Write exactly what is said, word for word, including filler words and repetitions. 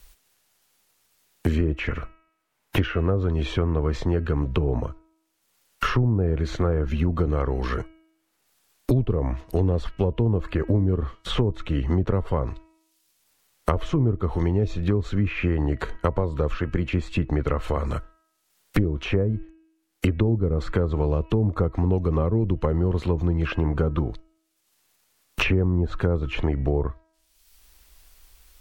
Вечер. Тишина занесенного снегом дома. Шумная лесная вьюга наружу. Утром у нас в Платоновке умер Соцкий, Митрофан. А в сумерках у меня сидел священник, опоздавший причастить Митрофана. Пил чай и долго рассказывал о том, как много народу померзло в нынешнем году. Чем не сказочный бор?